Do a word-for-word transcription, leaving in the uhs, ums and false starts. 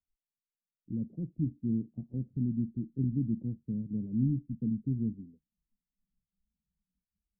La transmission a entraîné des taux élevés de cancer dans la municipalité voisine.